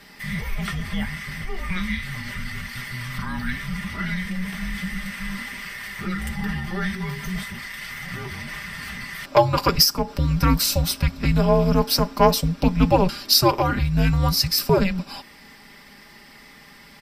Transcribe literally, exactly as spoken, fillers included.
Yeah. Ang naka-iskapong drug suspect ay nahaharap sa kasong paglabag sa R A nine one six five